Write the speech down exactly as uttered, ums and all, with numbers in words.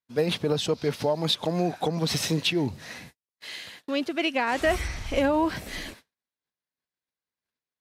Parabéns pela sua performance. Como, como você se sentiu? Muito obrigada. Eu